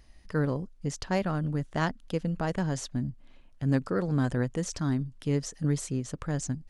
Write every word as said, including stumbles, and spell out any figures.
girdle is tied on with that given by the husband, and the girdle mother at this time gives and receives a present.